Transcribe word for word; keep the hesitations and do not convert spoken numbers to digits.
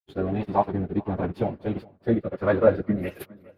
on Eestis aastakümnete pikkune traditsioon, selgitatakse välja tõeliselt kümnemeetrit.